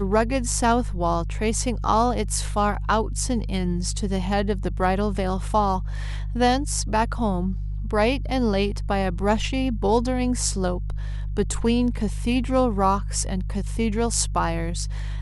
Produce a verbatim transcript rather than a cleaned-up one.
The rugged south wall, tracing all its far outs and ins to the head of the Bridal Veil Fall, thence back home, bright and late by a brushy, bouldering slope between cathedral rocks and cathedral spires,